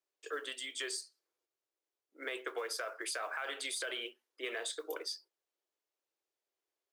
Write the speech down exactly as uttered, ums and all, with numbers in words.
or did you just make the voice up yourself? How did you study the Ineshka voice?